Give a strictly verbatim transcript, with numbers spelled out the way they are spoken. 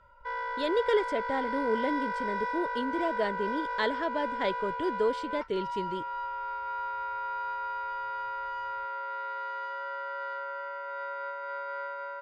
ఎన్నికల చట్టాలను ఉల్లంఘించినందుకు ఇందిరాగాంధీని అలహాబాద్ హైకోర్టు దోషిగా తేల్చింది.